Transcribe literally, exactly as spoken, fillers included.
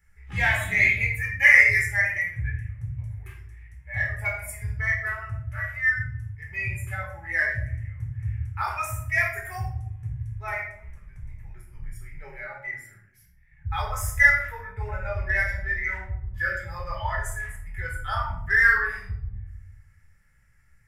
Yes, hey, and today is not a game of video, of course. Now, every time you see this background right here, it means time for a reaction video. I was skeptical, like, let me pull this a little bit so you know that I'm being serious. I was skeptical to doing another reaction video judging other artists because I'm very